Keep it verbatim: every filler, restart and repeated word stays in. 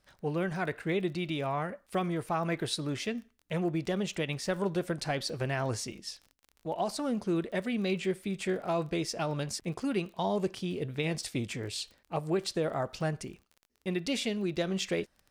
We'll learn how to create a D D R from your FileMaker solution, and we'll be demonstrating several different types of analyses. We'll also include every major feature of Base Elements, including all the key advanced features, of which there are plenty. In addition, we demonstrate